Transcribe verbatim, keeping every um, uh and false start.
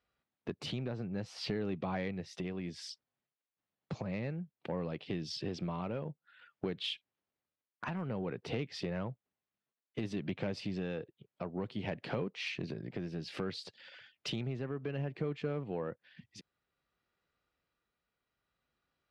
the team doesn't necessarily buy into Staley's plan or like his his motto, which I don't know what it takes, you know. Is it because he's a, a rookie head coach? Is it because it's his first team he's ever been a head coach of? Or is